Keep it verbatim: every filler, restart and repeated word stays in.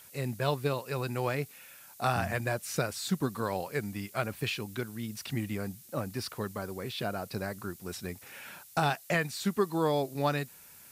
in Belleville, Illinois. Uh, and that's uh, Supergirl in the unofficial Goodreads community on, on Discord, by the way. Shout out to that group listening. Uh, and Supergirl wanted